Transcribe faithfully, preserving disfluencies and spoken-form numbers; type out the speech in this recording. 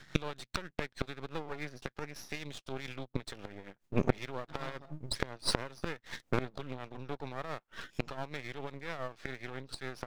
Logical tax होती थी, मतलब वही लगता है कि सेम स्टोरी लूप में चल रही है। हीरो आता है शहर से, गुंडों को मारा, गांव में हीरो बन गया और फिर हीरोइन से